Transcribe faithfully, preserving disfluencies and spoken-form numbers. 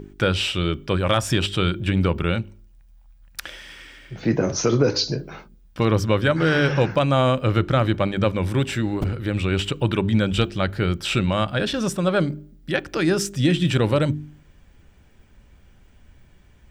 też to raz jeszcze dzień dobry. Witam serdecznie. Porozmawiamy o pana wyprawie. Pan niedawno wrócił. Wiem, że jeszcze odrobinę jetlag trzyma. A ja się zastanawiam, jak to jest jeździć rowerem